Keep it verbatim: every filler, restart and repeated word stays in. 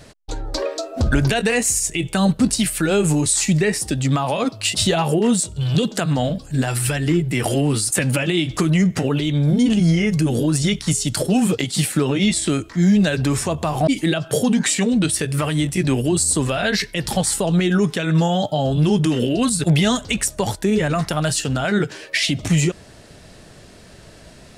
Le Dadès est un petit fleuve au sud-est du Maroc qui arrose notamment la vallée des Roses. Cette vallée est connue pour les milliers de rosiers qui s'y trouvent et qui fleurissent une à deux fois par an. La production de cette variété de roses sauvages est transformée localement en eau de rose ou bien exportée à l'international chez plusieurs